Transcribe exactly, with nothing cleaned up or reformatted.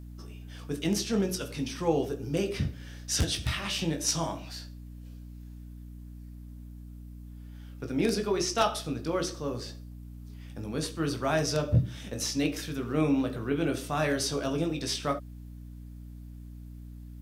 with instruments of control that make such passionate songs. But the music always stops when the doors close, and the whispers rise up and snake through the room like a ribbon of fire so elegantly destructive